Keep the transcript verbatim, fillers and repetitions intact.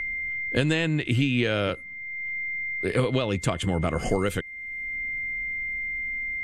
And then he, uh, well, he talks more about her horrific